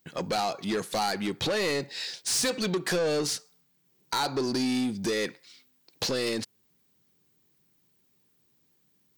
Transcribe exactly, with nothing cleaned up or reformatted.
about your five-year plan, simply because I believe that plans